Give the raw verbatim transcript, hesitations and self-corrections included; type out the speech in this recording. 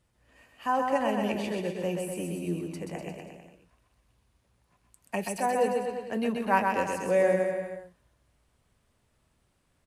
How can I make sure that they see you today? I've started a new practice where